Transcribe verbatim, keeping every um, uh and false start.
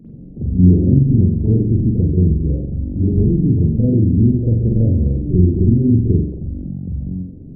Lo último en cortes y tendencias lo podés encontrar en Mirta Serrano, Peluquería Unisex.